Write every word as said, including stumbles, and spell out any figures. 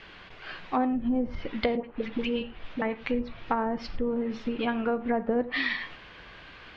On his death, the titles passed to his younger brother,